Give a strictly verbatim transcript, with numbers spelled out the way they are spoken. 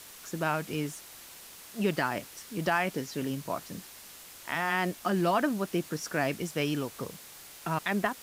talks about is your diet. Your diet is really important. And a lot of what they prescribe is very local. Uh, and that's